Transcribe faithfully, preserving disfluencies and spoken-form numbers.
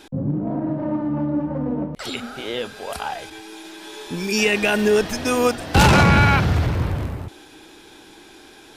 Yeah, boy. Мега нут тут.